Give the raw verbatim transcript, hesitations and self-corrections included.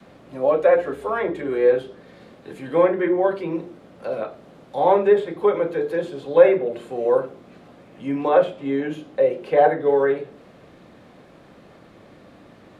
Now what that's referring to is, if you're going to be working uh, on this equipment that this is labeled for, you must use a category